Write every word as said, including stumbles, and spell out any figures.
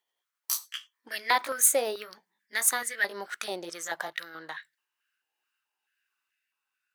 Bwe natuuseeyo nasanze bali mu kutendereza Katonda.